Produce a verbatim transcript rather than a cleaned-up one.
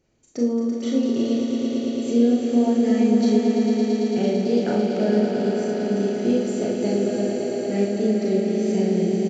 two three eight zero four nine G and date of birth is twenty fifth September nineteen twenty seven.